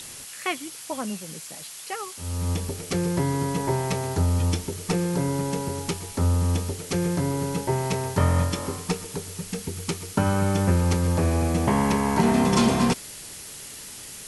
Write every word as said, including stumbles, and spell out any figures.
très vite pour un nouveau message. Ciao!